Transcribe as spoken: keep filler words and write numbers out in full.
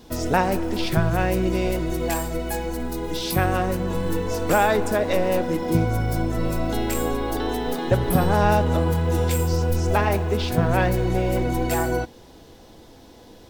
It's like the shining light that shines brighter every day. The path of the just is like the shining light.